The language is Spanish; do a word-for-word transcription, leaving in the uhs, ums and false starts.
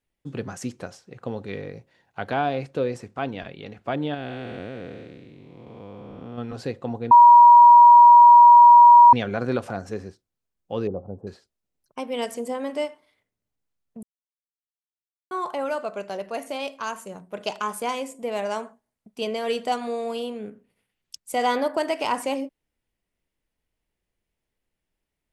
supremacistas. Es como que acá esto es España y en España, eh, no sé, es como que ni hablar de los franceses. Odio a los franceses. Ay, mira, sinceramente, no Europa, pero tal vez puede ser Asia, porque Asia es de verdad, tiene ahorita muy, se dando cuenta que Asia es